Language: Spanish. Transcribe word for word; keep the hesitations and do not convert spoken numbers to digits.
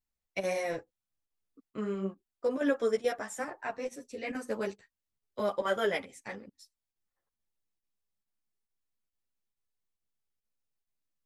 Eh, mm, ¿Cómo lo podría pasar a pesos chilenos de vuelta? O, o a dólares, al menos.